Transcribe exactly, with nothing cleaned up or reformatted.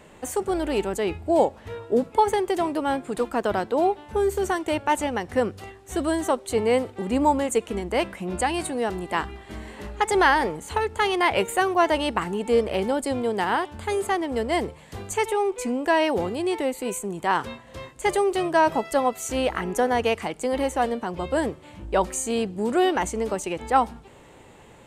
수분으로 이루어져 있고 오 퍼센트 정도만 부족하더라도 혼수 상태에 빠질 만큼 수분 섭취는 우리 몸을 지키는 데 굉장히 중요합니다. 하지만 설탕이나 액상과당이 많이 든 에너지 음료나 탄산음료는 체중 증가의 원인이 될 수 있습니다. 체중 증가 걱정 없이 안전하게 갈증을 해소하는 방법은 역시 물을 마시는 것이겠죠.